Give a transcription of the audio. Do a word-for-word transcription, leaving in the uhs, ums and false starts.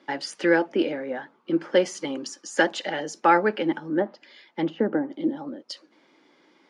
lives throughout the area in place names such as Barwick in Elmet and Sherburn in Elmet.